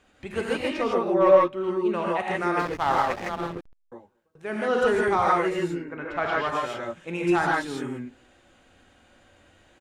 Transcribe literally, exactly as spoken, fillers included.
Because they control the world through, you know, economic power, economic power. Their military power isn't going to touch Russia anytime soon.